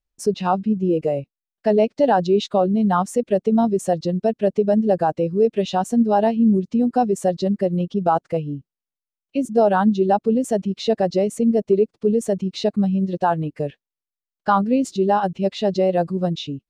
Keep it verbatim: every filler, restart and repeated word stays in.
सुझाव भी दिए गए। कलेक्टर राजेश कौल ने नाव से प्रतिमा विसर्जन पर प्रतिबंध लगाते हुए प्रशासन द्वारा ही मूर्तियों का विसर्जन करने की बात कही। इस दौरान जिला पुलिस अधीक्षक अजय सिंह, अतिरिक्त पुलिस अधीक्षक महेंद्र तारनेकर, कांग्रेस जिला अध्यक्ष अजय रघुवंशी,